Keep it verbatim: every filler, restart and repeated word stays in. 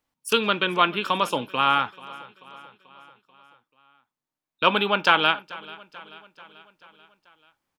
ซึ่งมันเป็นวันที่เขามาส่งปลาแล้ววันนี้วันจันทร์ละ